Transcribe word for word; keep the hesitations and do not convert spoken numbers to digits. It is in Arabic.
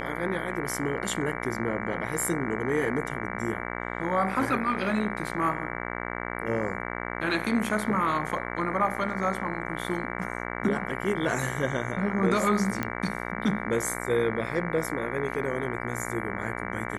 اغاني عادي بس ما بقاش مركز، ما ب- بحس ان الاغنيه قيمتها بتضيع. هو على حسب نوع الاغاني اللي بتسمعها. اه يعني اكيد مش هسمع ف... وانا بلعب فاينلز هسمع ام كلثوم. لا اكيد لا. هو ده بس قصدي. بس بحب اسمع اغاني كده وانا متمزج ومعايا كوبايه